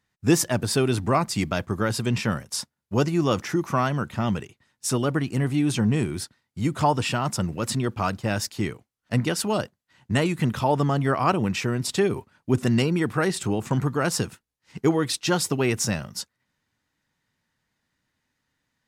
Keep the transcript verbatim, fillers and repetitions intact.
This episode is brought to you by Progressive Insurance. Whether you love true crime or comedy, celebrity interviews or news, you call the shots on what's in your podcast queue. And guess what? Now you can call them on your auto insurance too with the Name Your Price tool from Progressive. It works just the way it sounds.